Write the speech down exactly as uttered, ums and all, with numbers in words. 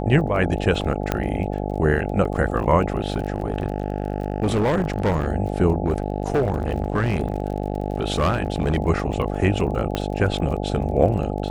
Nearby the chestnut tree, where Nutcracker Lodge was situated, was a large barn filled with corn and grain, besides many bushels of hazelnuts, chestnuts, and walnuts.